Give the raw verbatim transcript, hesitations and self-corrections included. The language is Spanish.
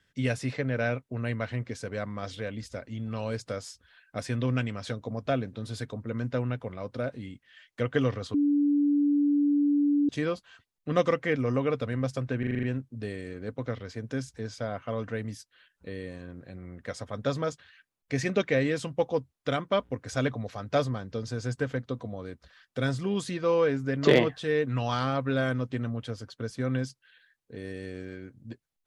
y así generar una imagen que se vea más realista y no estás haciendo una animación como tal. Entonces se complementa una con la otra y creo que los resultados chidos. Uno creo que lo logra también bastante bien de, de épocas recientes, es a Harold Ramis en, en Cazafantasmas, que siento que ahí es un poco trampa porque sale como fantasma, entonces este efecto como de translúcido, es de noche, sí. no habla, no tiene muchas expresiones, eh, de,